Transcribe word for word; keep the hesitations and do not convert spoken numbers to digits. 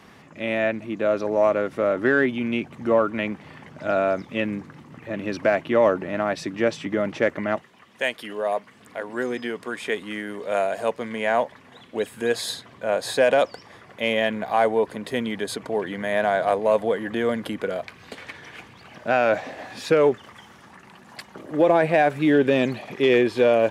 and he does a lot of uh, very unique gardening um, in, in his backyard, and I suggest you go and check him out. Thank you, Rob. I really do appreciate you uh, helping me out with this uh, setup, and I will continue to support you, man. I, I love what you're doing. Keep it up. Uh, so what I have here then is uh,